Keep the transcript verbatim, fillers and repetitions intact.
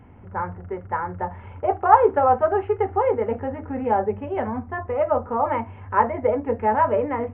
anzi settanta, e poi insomma sono uscite fuori delle cose curiose che io non sapevo, come ad esempio che a Ravenna il